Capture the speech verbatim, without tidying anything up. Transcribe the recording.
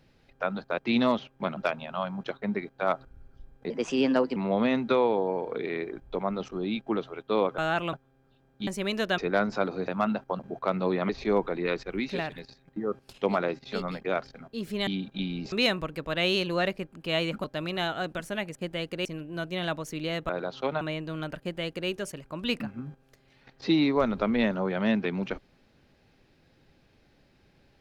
estando estatinos, bueno, Tania, ¿no? Hay mucha gente que está eh, decidiendo a último momento, eh, tomando su vehículo, sobre todo acá. Pagarlo. Y se lanza a los de demandas buscando obviamente precio, calidad de servicios, claro. En ese sentido toma la decisión y, dónde quedarse, ¿no? Y, final, y, y bien, porque por ahí hay lugares que, que hay descuento. También hay personas que tarjeta de crédito no tienen la posibilidad de pagar de la zona mediante una tarjeta de crédito, se les complica. Uh-huh. Sí, bueno, también, obviamente, hay muchas